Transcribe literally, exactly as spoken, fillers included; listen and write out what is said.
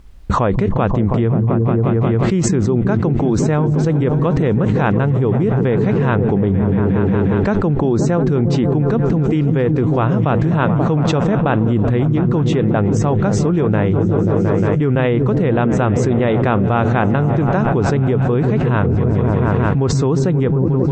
khỏi kết quả tìm kiếm. Khi sử dụng các công cụ ét e o, doanh nghiệp có thể mất khả năng hiểu biết về khách hàng của mình. Các công cụ ét e o thường chỉ cung cấp thông tin về từ khóa và thứ hạng, không cho phép bạn nhìn thấy những câu chuyện đằng sau các số liệu này. Điều này có thể làm giảm sự nhạy cảm và khả năng tương tác của doanh nghiệp với khách hàng. Một số doanh nghiệp